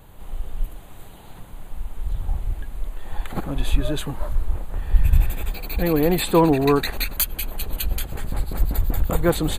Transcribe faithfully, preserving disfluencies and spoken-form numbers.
I'll just use this one. Anyway, any stone will work. I've got some